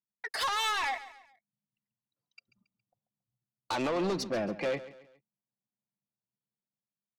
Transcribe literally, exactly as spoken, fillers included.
Car! I know it looks bad, okay?